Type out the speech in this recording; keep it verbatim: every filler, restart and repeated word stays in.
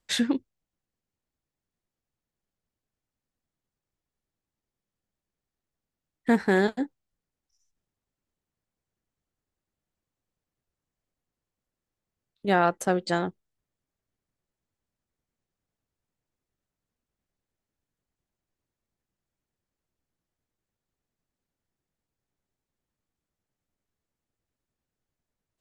Hı hı. Ya tabii canım.